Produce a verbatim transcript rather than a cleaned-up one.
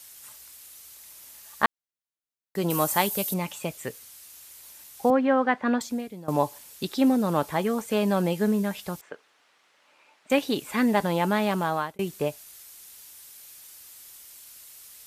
秋にも最適な季節。紅葉が楽しめるのも生き物の多様性の恵みの一つ。ぜひ三田の山々を歩いて